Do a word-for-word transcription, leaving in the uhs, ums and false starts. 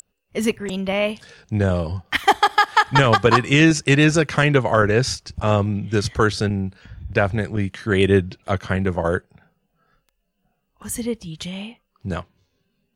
Is it Green Day? No. No, but it is it is a kind of artist. Um, this person definitely created a kind of art. Was it a D J? No.